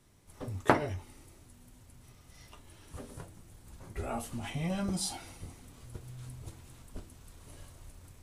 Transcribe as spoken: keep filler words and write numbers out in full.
Okay. Dry off my hands.